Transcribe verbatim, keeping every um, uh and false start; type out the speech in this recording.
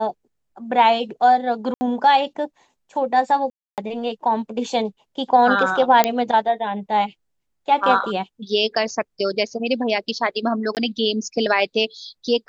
Bride और groom का एक छोटा सा वो कर देंगे कंपटीशन कि कौन किसके हाँ बारे में ज्यादा जानता है। क्या हाँ, कहती है? ये कर सकते हो। जैसे मेरे भैया की शादी में हम लोगों ने गेम्स खिलवाए थे कि एक